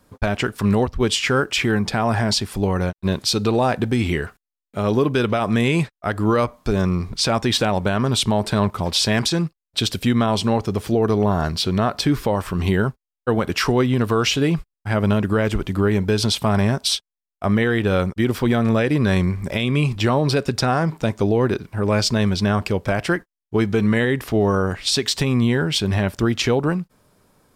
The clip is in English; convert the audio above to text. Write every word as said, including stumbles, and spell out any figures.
Patrick from Northwoods Church here in Tallahassee, Florida, and it's a delight to be here. A little bit about me. I grew up in southeast Alabama in a small town called Sampson, just a few miles north of the Florida line, so not too far from here. I went to Troy University. I have an undergraduate degree in business finance. I married a beautiful young lady named Amy Jones at the time. Thank the Lord, her last name is now Kilpatrick. We've been married for sixteen years and have three children.